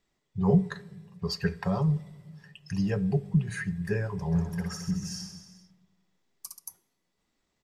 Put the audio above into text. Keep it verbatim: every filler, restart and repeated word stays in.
Donc, lorsqu'elle parle, il y a beaucoup de fuite d'air dans l'interstice.